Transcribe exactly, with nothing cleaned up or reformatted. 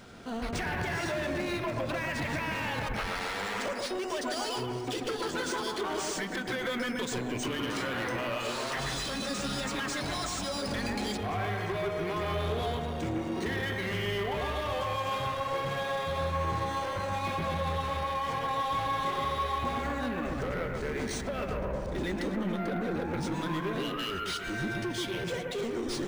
Chateando en vivo podrás viajar. Yo vivo estoy y todos nosotros. Siente pegamentos en tus sueños realidad. Fantasías más emocionantes. I got my love to give you all. Caracterizado. El entorno no cambia la personalidad. Ya quiero ser